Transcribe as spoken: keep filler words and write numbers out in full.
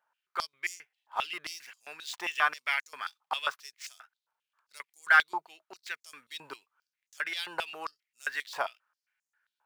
Kabbe holidays homestay जाने बाटोमा अवस्थित छ र कोडागुको उच्चतम बिन्दु थडियान्डमोल नजिक छ।